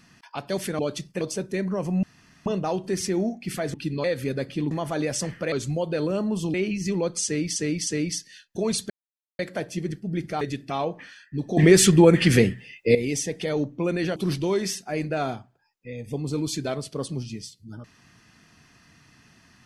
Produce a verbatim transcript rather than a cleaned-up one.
Até o final do lote três de setembro, nós vamos mandar o T C U, que faz o que prévia daquilo, uma avaliação prévia. Nós modelamos o seis e o lote seis, seis, seis, com expectativa de publicar o edital no começo do ano que vem. É, esse é que é o planejamento. Os dois ainda é, vamos elucidar nos próximos dias.